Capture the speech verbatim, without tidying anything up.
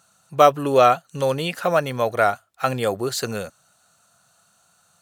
बाब्लुआ न'नि खामानि मावग्रा आंनियावबो सोङो।